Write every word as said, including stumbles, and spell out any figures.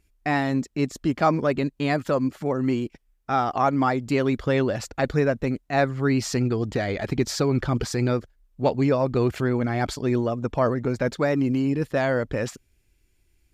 and it's become like an anthem for me uh, on my daily playlist. I play that thing every single day. I think it's so encompassing of what we all go through, and I absolutely love the part where it goes, that's when you need a therapist.